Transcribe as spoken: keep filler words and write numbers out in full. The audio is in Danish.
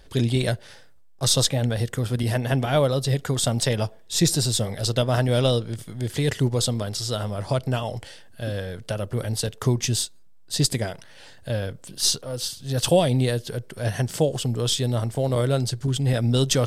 brillere, og så skal han være head coach, fordi han, han var jo allerede til head coach samtaler sidste sæson. Altså der var han jo allerede ved, ved flere klubber, som var interesseret. Han var et hot navn, øh, da der blev ansat coaches sidste gang. Øh, så, jeg tror egentlig, at, at, at han får, som du også siger, når han får nøglerne til bussen her med Josh